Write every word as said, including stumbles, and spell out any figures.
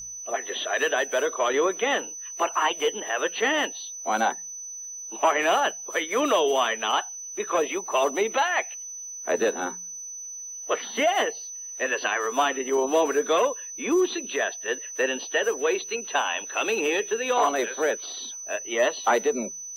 Well, I decided I'd better call you again, but I didn't have a chance. Why not? Why not? Well, you know why not. Because you called me back. I did, huh? Well, yes. And as I reminded you a moment ago, you suggested that instead of wasting time coming here to the office... Only Fritz. Uh, yes? I didn't